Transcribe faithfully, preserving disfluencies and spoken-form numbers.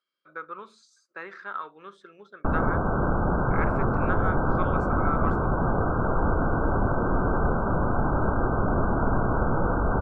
ب بنُص تاريخها أو بنُص الموسم بتاعها عرفت إنها تخلّص على أرسنال.